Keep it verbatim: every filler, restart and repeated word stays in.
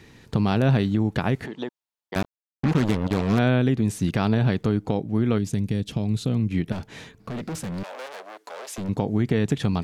同埋咧係要解決呢、這個。咁佢形容咧呢段時間咧係對國會女性嘅創傷月啊，佢亦都承諾咧係會改善國會嘅職場文